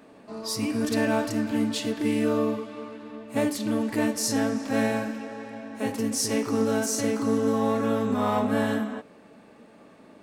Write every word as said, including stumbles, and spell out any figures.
Sicut erat in principio, et nunc et semper, et in saecula saeculorum. Amen.